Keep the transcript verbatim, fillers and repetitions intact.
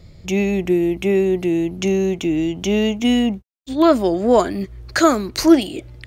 Do do do do do do do do. Level one complete.